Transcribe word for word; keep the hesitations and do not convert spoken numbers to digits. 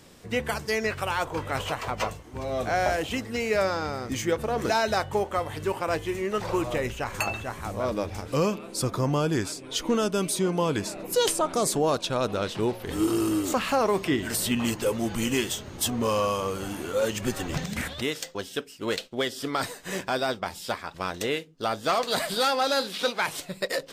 ديك عطيني قرعه كوكا صحه آه جيت لي آه دي شويه فرامل لا لا كوكا وحده اخرى ينضبوا تاي صحه صحه والله الحق اه ساكا ماليس شكون هذا مسيو ماليس سي ساكا سواتش هذا شوفي صحه روكي ارسل لي تاع موبيليس تما عجبتني ليش والشبس وين وين ما هذا البحث صحه فالي لا زاب لا لا ولا البحث